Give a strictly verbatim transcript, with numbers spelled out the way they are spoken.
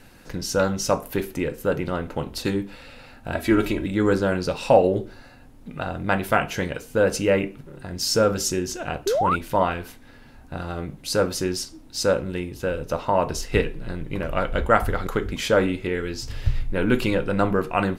concern, sub fifty at thirty-nine point two. Uh, if you're looking at the Eurozone as a whole, uh, manufacturing at thirty-eight and services at twenty-five. Um, services certainly the, the hardest hit, and you know a, a graphic I can quickly show you here is you know looking at the number of unemployed